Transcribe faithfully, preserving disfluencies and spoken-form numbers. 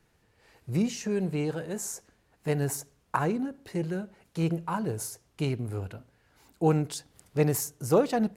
Wie schön wäre es, wenn es eine Pille gegen alles geben würde. Und wenn es solch eine